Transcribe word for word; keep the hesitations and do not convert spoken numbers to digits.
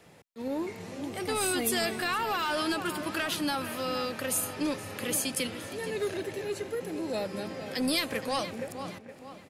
Ну, я думаю, це кава, але вона просто покрашена в крас... ну, краситель. Я не люблю такі речі пити, ну ладно. Ні, прикол.